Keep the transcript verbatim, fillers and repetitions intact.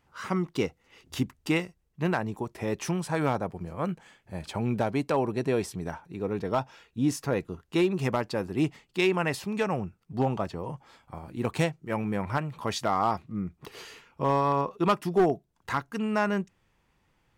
함께, 깊게는 아니고 대충 사유하다 보면 정답이 떠오르게 되어 있습니다. 이거를 제가 이스터에그, 게임 개발자들이 게임 안에 숨겨놓은 무언가죠. 어, 이렇게 명명한 것이다. 음. 어, 음악 두 곡 다 끝나는